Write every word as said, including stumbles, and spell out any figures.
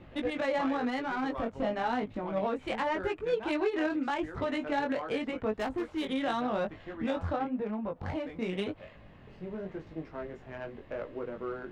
Et puis bah il y a moi-même, hein, Tatiana, et puis on aura aussi à la technique, et oui, le maestro des câbles et des poteurs, c'est Cyril, hein, notre homme de l'ombre préféré.